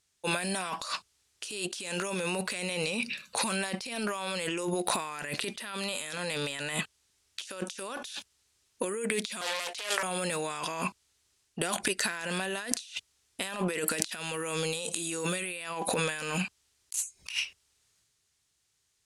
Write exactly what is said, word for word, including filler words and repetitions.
manok ki i kin rumi mukene-ni kun latin romoni lubo kore ki tam ni enoni mine. Cotcot orudo ocomo latin romoni woko, dok pi kare malac en obedo ka camo romoni i yo me ryeko kumeno.